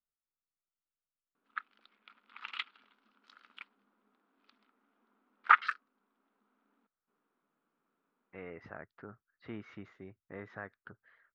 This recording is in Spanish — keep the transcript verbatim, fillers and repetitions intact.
Exacto. Sí, sí, sí, exacto.